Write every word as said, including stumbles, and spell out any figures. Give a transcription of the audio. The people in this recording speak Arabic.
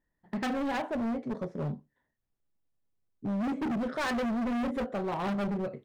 انا مش عارفه مين اللي خسران. دي قاعده جديده لسه مطلعاها دلوقتي.